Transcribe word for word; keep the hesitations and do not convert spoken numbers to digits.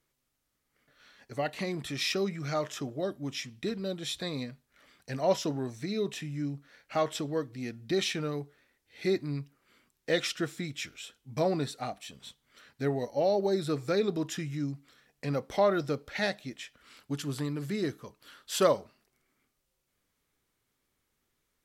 If I came to show you how to work what you didn't understand and also reveal to you how to work the additional hidden extra features, bonus options, that were always available to you in a part of the package which was in the vehicle. So